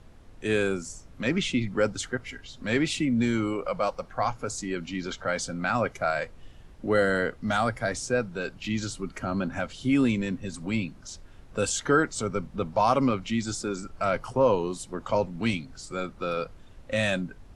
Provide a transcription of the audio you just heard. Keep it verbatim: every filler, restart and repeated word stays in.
is maybe she read the scriptures. Maybe she knew about the prophecy of Jesus Christ in Malachi, where Malachi said that Jesus would come and have healing in his wings. The skirts or the, the bottom of Jesus's uh, clothes were called wings. The, the, and